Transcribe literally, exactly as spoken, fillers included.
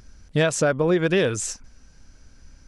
Yes, I believe it is.